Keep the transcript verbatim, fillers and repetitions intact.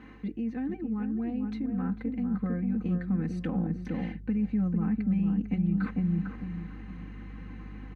It is only one way to market and grow your e-commerce store. But if you're like me and you